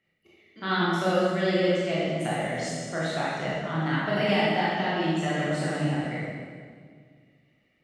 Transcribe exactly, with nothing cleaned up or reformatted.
Um, so it was really good to get an insider's perspective on that, but again, that that being said, there were so many other great